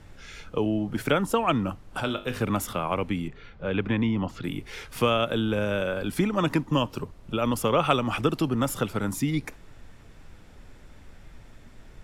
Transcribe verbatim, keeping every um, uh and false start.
وبفرنسا وعنا هلا اخر نسخه عربيه لبنانيه مصريه. فالفيلم انا كنت ناطره لانه صراحه لما حضرته بالنسخه الفرنسيه